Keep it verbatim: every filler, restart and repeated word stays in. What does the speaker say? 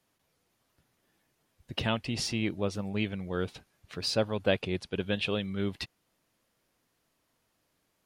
The county seat was in Leavenworth for several decades but eventually moved to